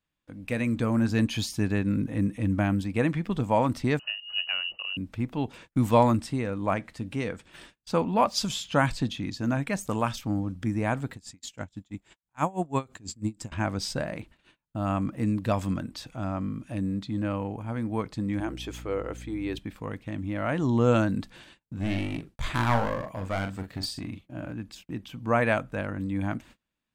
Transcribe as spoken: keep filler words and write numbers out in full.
getting donors interested in, in, in BAMSI, getting people to volunteer. And people who volunteer like to give. So lots of strategies. And I guess the last one would be the advocacy strategy. Our workers need to have a say um, in government. Um, and, you know, having worked in New Hampshire for a few years before I came here, I learned the power of advocacy. Uh, it's, it's right out there in New Hampshire.